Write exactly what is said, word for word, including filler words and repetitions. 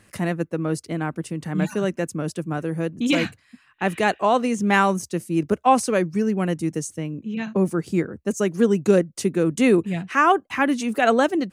kind of at the most inopportune time. Yeah. I feel like that's most of motherhood. It's yeah. like, I've got all these mouths to feed, but also I really want to do this thing yeah. over here. That's like really good to go do. Yeah. How, how did you, you've got eleven to